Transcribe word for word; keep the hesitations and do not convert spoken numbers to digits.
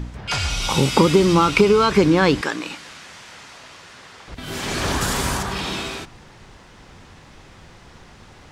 ここで負けるわけにはいかねえ。